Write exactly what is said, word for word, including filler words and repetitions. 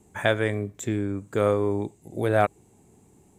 having to go without